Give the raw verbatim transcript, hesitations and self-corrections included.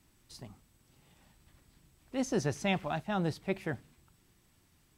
This is a sample. I found this picture